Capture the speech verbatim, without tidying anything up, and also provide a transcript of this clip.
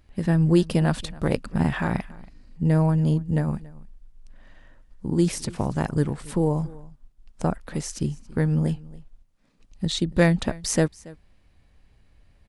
If I'm weak enough to break my heart, no one need know it. Least of all that little fool, thought Christie grimly, as she burnt up several